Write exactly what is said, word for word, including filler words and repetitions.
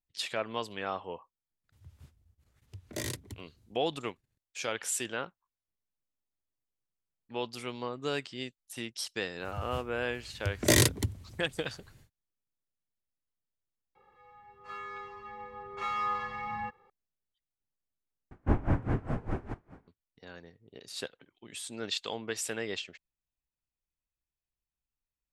Çıkarmaz mı yahu? Hı. Bodrum şarkısıyla Bodrum'a da gittik beraber şarkısı. Yani üstünden işte on beş sene geçmiş.